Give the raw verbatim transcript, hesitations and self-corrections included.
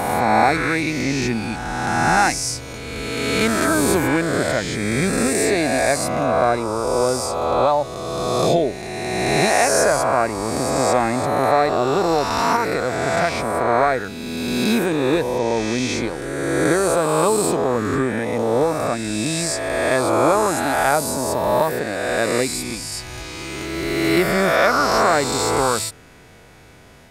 Nice. In terms of wind protection, you could say the X P bodywork was, well, whole. The X S bodywork is designed to provide a literal pocket of protection for the rider, even with the low windshield. There is a noticeable improvement in warmth on your knees, as well as the absence of buffeting at lake speeds. If you've ever tried to store